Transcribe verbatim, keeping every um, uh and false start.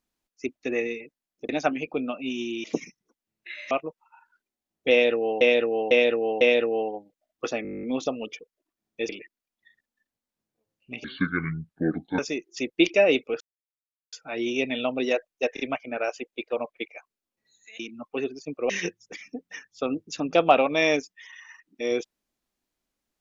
si te, te vienes a México y, no, y pero, pero, pero, pero, pues a mí me gusta mucho decirle. México. Sí que no importa. Si, si pica y pues ahí en el nombre ya, ya te imaginarás si pica o no pica. Y no puedes irte sin probar. son, son camarones. Eh,